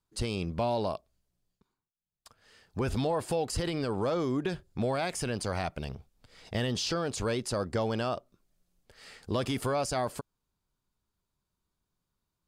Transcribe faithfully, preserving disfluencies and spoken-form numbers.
Ball up. With more folks hitting the road, more accidents are happening, and insurance rates are going up. Lucky for us, our